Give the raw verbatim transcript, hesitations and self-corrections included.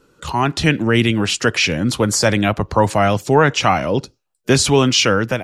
content rating restrictions when setting up a profile for a child. This will ensure that